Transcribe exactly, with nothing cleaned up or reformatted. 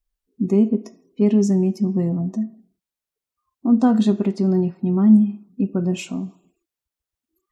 Дэвид первый заметил Вейланда. Он также обратил на них внимание и подошел.